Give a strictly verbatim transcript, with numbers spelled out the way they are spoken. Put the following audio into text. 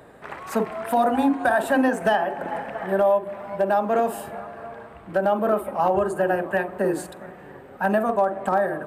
So for me, passion is that, you know, the number of the number of hours that I practiced, I never got tired.